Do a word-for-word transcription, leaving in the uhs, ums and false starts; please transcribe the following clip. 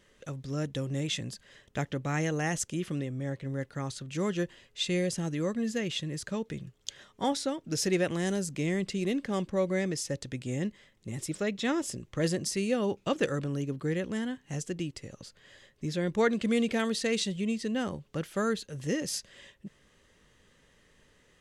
of blood donations. Doctor Baya Lasky from the American Red Cross of Georgia shares how the organization is coping. Also, the City of Atlanta's Guaranteed Income Program is set to begin. Nancy Flake Johnson, President and C E O of the Urban League of Greater Atlanta, has the details. These are important community conversations you need to know. But first, this.